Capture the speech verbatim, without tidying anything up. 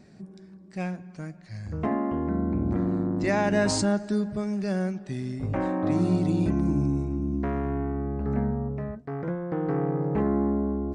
Katakan tiada satu pengganti dirimu.